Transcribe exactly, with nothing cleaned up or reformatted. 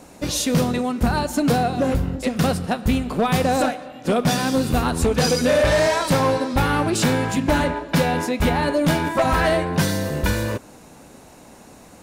Shoot only one passenger. It must have been quite a. The man was not so debonair. Told him how we should unite, get together and fight.